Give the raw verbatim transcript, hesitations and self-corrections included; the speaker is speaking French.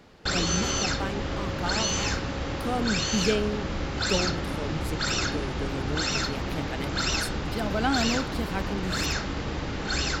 Elle m'accompagne encore comme bien d'autres musiques de, de Renaud que j'ai appris à connaître. Puis en voilà un autre qui raconte des histoires.